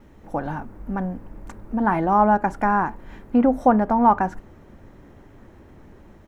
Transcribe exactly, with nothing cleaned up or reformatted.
ผลแล้วครับมันมันหลายรอบแล้วกัสก้านี่ทุกคนจะต้องรอกัส